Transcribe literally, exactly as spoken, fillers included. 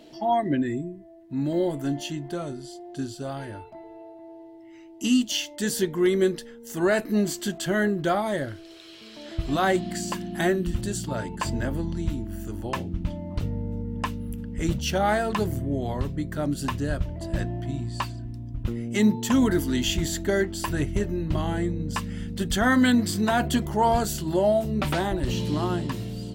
harmony more than she does desire. Each disagreement threatens to turn dire. Likes and dislikes never leave the vault. A child of war becomes adept at peace. Intuitively she skirts the hidden mines, determined not to cross long-vanished lines.